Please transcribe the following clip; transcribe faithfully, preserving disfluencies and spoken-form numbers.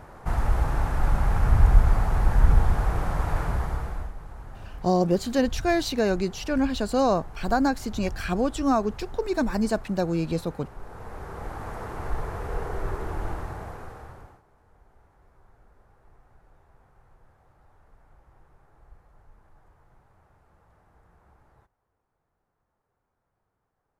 어 며칠 전에 추가열 씨가 여기 출연을 하셔서 바다 낚시 중에 갑오징어하고 쭈꾸미가 많이 잡힌다고 얘기했었고